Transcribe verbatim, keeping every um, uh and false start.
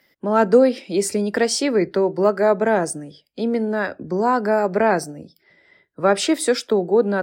Молодой, если не красивый, то благообразный. Именно благообразный. Вообще все, что угодно